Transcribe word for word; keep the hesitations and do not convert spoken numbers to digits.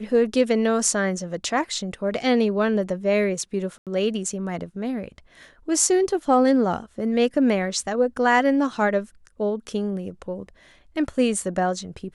who had given no signs of attraction toward any one of the various beautiful ladies he might have married, was soon to fall in love and make a marriage that would gladden the heart of old King Leopold and please the Belgian people.